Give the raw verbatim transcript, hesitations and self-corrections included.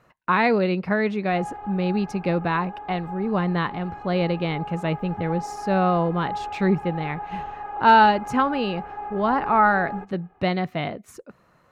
I would encourage you guys maybe to go back and rewind that and play it again, because I think there was so much truth in there. Uh, tell me, what are the benefits